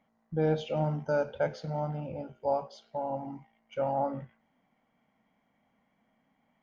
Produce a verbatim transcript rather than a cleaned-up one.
Based on the taxonomy in flux from John